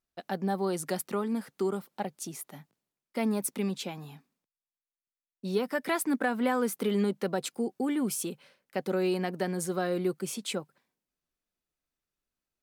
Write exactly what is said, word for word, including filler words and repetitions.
одного из гастрольных туров артиста. Конец примечания. Я как раз направлялась стрельнуть табачку у Люси, которую я иногда называю Лю Косячок.